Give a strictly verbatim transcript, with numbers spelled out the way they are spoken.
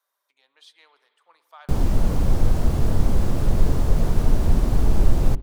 Michigan with a twenty-five.